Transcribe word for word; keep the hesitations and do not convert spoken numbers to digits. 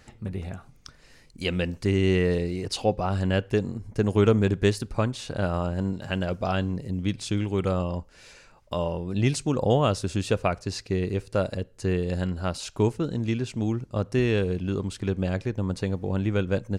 med det her? Jamen, det, jeg tror bare, han er den, den rytter med det bedste punch, og han, han er bare en, en vild cykelrytter, og, og en lille smule overrasket, synes jeg faktisk, efter at øh, han har skuffet en lille smule, og det øh, lyder måske lidt mærkeligt, når man tænker på, at han alligevel vandt den